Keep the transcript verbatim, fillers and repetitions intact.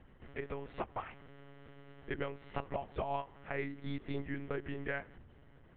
嚟到失敗，點樣失落咗喺伊甸園裏邊嘅